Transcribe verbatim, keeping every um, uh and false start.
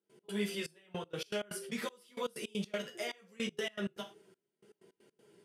with his name on the shirts because he was injured every damn time.